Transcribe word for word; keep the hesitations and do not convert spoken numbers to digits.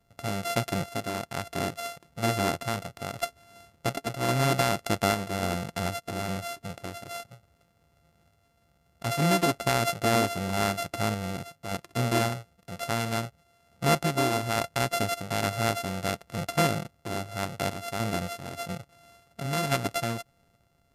and second to that after regular contact loss. But we're now back to background after this imperfect. As the middle class grows in large economies like India and China, more people will have access to better housing that in turn will have better financial solutions and will have a chance